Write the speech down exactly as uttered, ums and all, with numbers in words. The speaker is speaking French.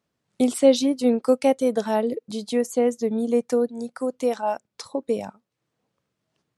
Il s'agit d'une cocathédrale du diocèse de Mileto-Nicotera-Tropea.